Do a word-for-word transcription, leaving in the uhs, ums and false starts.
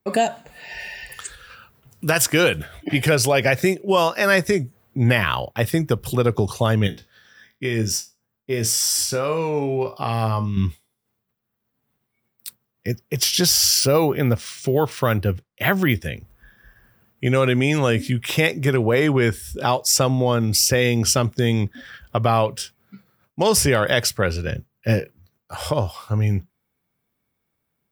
woke up. That's good because like I think well and I think now I think the political climate is is so um it it's just so in the forefront of everything. You know what I mean? Like you can't get away without someone saying something about mostly our ex-president. Uh, oh, I mean,